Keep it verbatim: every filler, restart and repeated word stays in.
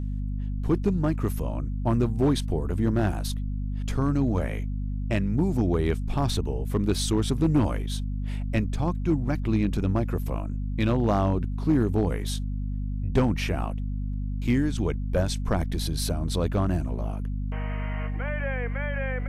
Put the microphone on the voice port of your mask. Turn away and move away if possible from the source of the noise, and talk directly into the microphone in a loud, clear voice. Don't shout. Here's what best practices sounds like on analog.